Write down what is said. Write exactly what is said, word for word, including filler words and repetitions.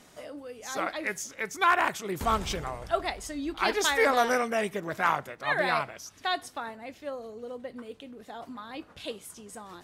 So I, I, it's it's not actually functional. Okay, so you can't I just fire feel that. a little naked without it, I'll All be right. honest. That's fine. I feel a little bit naked without my pasties on.